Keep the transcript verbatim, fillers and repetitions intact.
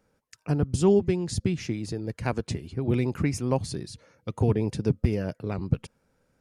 An absorbing species in the cavity will increase losses, according to the Beer-Lambert.